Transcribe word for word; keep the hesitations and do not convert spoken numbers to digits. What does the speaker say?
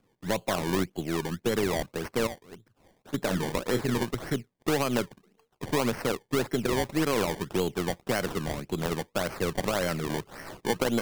vapaan liikkuvuuden periaatteista. Ja sitä muuta esimerkiksi tuhannet Suomessa työskentelevät virolaiset joutuvat kärsimään, kun he eivät päässeet rajan yli. Joten